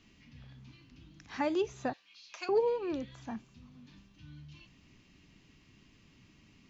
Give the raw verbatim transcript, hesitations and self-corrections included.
алиса ты умница